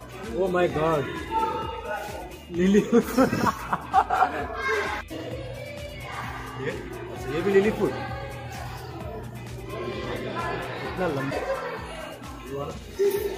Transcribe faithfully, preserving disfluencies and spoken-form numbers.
Oh my god. Lily. ये ये भी लिली फूड इतना लंबा